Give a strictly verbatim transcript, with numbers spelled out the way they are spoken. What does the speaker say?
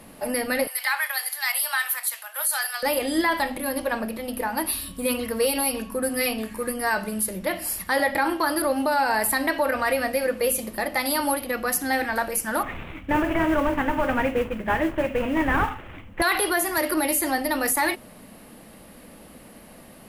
இந்த இந்த டேப்லெட் வந்துட்டு நிறைய மேனுஃபேக்சர் பண்ணுறோம். ஸோ அதனால தான் எல்லா கண்ட்ரியும் வந்து இப்போ நம்ம கிட்ட நிற்கிறாங்க, இது எங்களுக்கு வேணும், எங்களுக்கு கொடுங்க, எங்களுக்கு கொடுங்க அப்படின்னு சொல்லிட்டு. அதில் ட்ரம்ப் வந்து ரொம்ப சண்டை போடுற மாதிரி வந்து இவர் பேசிட்டு இருக்காரு. தனியாக மோடி கிட்ட பர்சனலாக இவர் நல்லா பேசினாலும் நம்ம கிட்ட வந்து ரொம்ப சண்டை போடுற மாதிரி பேசிட்டு இருக்காரு. ஸோ இப்போ என்னன்னா தேர்ட்டி பர்சன்ட் வரைக்கும் மெடிசன் வந்து நம்ம செவன்